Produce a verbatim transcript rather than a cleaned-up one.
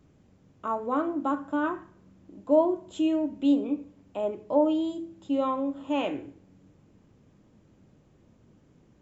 Awang Bakar Goh Qiu Bin and Oei Tiong Ham